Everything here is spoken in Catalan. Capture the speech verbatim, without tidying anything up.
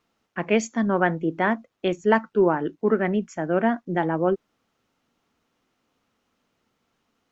Aquesta nova entitat és l'actual organitzadora de la Volta a Catalunya.